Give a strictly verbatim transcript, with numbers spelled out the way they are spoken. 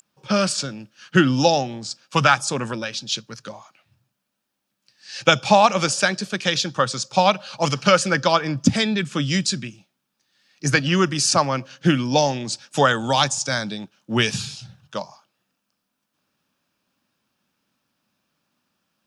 person who longs for that sort of relationship with God. That part of the sanctification process, part of the person that God intended for you to be, is that you would be someone who longs for a right standing with God.